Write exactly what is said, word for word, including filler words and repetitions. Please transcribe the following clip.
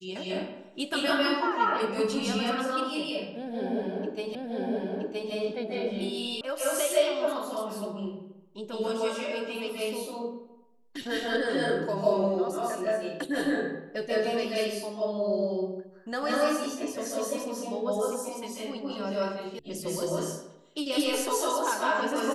e também ao contrário, eu podia, mas eu não queria. Uhum. Entendi. Uhum. Entendi. Entendi. E eu, eu sei que eu não sou uma pessoa ruim. Então, então hoje, hoje eu tenho que ver isso como, como nossa, dizer, eu tenho que ver isso como não existem pessoas cem por cento boas e cem por cento ruins, olha, pessoas. E as pessoas fazem coisas